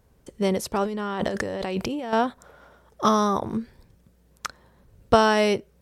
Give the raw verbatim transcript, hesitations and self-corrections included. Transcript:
then it's probably not a good idea. Um, but